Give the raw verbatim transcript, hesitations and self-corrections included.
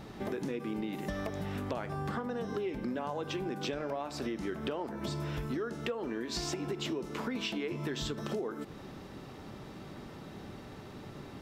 that may be needed. By permanently acknowledging the generosity of your donors, your donors see that you appreciate their support